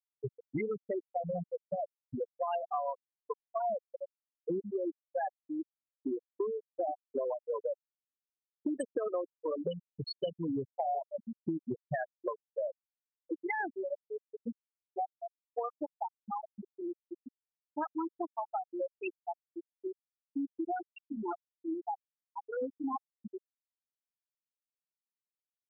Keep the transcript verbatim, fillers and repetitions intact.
Real estate financial strategy to apply our proprietary eighty-eight strategy to improve cash flow on your revenue. See the show notes for a link to schedule your call and improve your cash flow today. If you're a real estate agent or professional that wants to help our real estate strategy, consider reaching out to me at operational